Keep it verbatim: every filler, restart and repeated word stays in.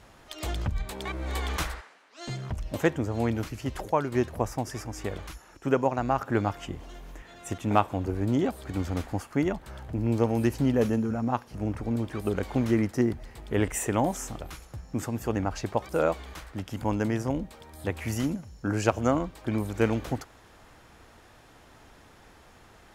En fait, nous avons identifié trois leviers de croissance essentiels. Tout d'abord, la marque Le Marquier. C'est une marque en devenir que nous allons construire. Nous avons défini l'A D N de la marque qui vont tourner autour de la convivialité et l'excellence. Nous sommes sur des marchés porteurs, l'équipement de la maison, la cuisine, le jardin que nous allons construire.